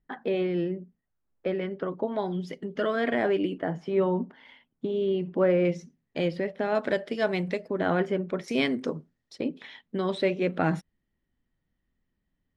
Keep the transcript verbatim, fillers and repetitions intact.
Él, él entró como a un centro de rehabilitación y pues eso estaba prácticamente curado al cien por ciento, ¿sí? No sé qué pasa.